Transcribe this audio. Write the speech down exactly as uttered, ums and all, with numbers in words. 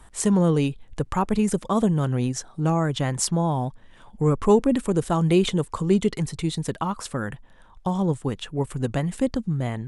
Similarly, the properties of other nunneries, large and small, were appropriated for the foundation of collegiate institutions at Oxford, all of which were for the benefit of men.